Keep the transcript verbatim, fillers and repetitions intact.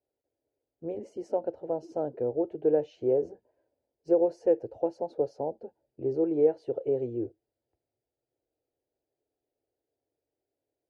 mille six cent quatre-vingt-cinq route de la Chiéze, zéro sept trois cent soixante Les Ollières-sur-Eyrieux